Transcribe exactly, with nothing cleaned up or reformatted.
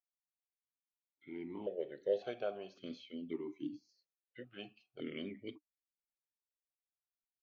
Les membres du conseil d'administration de l'Office public de la langue bretonne.